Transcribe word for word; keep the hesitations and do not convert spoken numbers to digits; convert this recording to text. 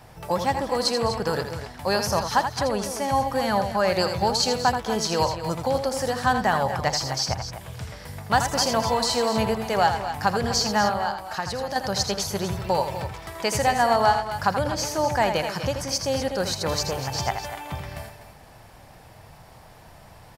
ごひゃくごじゅうおくドル、およそはっちょうせんおくえんを超える報酬パッケージを無効とする判断を下しました。マスク氏の報酬をめぐっては、株主側は過剰だと指摘する一方、テスラ側は株主総会で可決していると主張していました。